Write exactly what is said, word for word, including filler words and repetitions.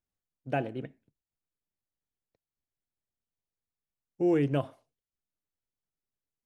Dale, dime. Uy, no.